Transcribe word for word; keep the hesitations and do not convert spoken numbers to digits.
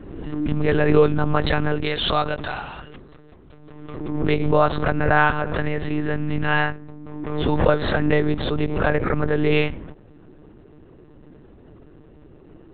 ನಿಮಗೆಲ್ಲರಿಗೂ ನಮ್ಮ ಚಾನಲ್ಗೆ ಸ್ವಾಗತ. ಬಿಗ್ ಬಾಸ್ ಕನ್ನಡ ಹತ್ತನೇ ಸೀಸನ್ನಿನ ಸೂಪರ್ ಸಂಡೇ ವಿತ್ ಸುದೀಪ್ ಕಾರ್ಯಕ್ರಮದಲ್ಲಿ